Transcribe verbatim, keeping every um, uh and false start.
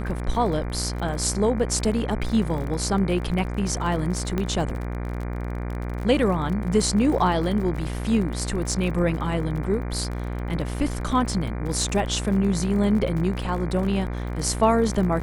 network of polyps, a slow but steady upheaval will someday connect these islands to each other. Later on, this new island will be fused to its neighboring island groups, and a fifth continent will stretch from New Zealand and New Caledonia as far as the